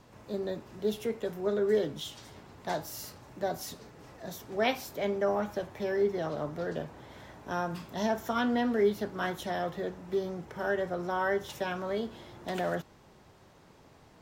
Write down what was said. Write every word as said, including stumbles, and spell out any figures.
in the district of Willow Ridge. That's that's west and north of Perryville, Alberta. Um, I have fond memories of my childhood being part of a large family and our